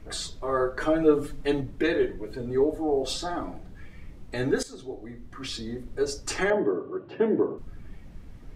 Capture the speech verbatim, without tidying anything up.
are kind of embedded within the overall sound. And this is what we perceive as timbre or timbre.